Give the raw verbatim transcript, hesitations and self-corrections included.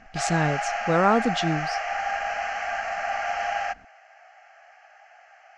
Besides, where are the Jews?